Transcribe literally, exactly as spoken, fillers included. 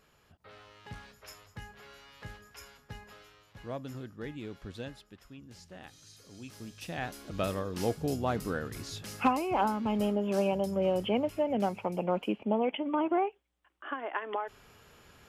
Robin Hood Radio presents Between the Stacks, a weekly chat about our local libraries. Hi, uh, my name is Rhiannon Leo Jameson, and I'm from the Northeast Millerton Library. Hi, I'm Mark.